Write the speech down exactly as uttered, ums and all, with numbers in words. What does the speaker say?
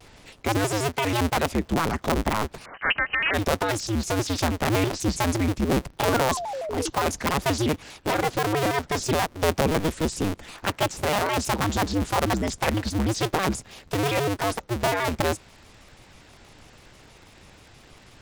Què necessitaríem per efectuar la compra? En total cinc-cents seixanta mil sis-cents vint-i-vuit euros, als quals cal afegir la reforma i adaptació de tot l'edifici. Aquests termes, segons els informes dels tècnics municipals, tindrien un cost d'altres